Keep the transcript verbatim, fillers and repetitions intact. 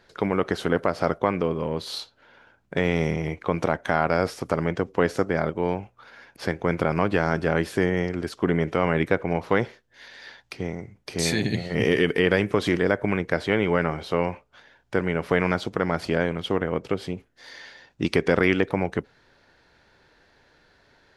como lo que suele pasar cuando dos eh, contracaras totalmente opuestas de algo se encuentran, ¿no? Ya, ya viste el descubrimiento de América, cómo fue, que, que Sí, e- era imposible la comunicación y bueno, eso terminó fue en una supremacía de uno sobre otro, sí. Y qué terrible como que